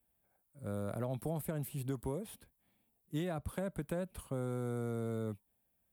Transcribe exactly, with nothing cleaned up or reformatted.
Euh, alors, on pourra en faire une fiche de poste. Et après, peut-être, euh,